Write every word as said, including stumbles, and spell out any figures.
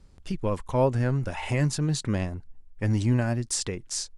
People have called him the handsomest man in the United States.